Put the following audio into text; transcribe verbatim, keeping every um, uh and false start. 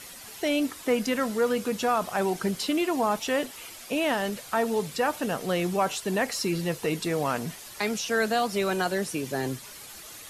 think they did a really good job. I will continue to watch it, and I will definitely watch the next season if they do one. I'm sure they'll do another season.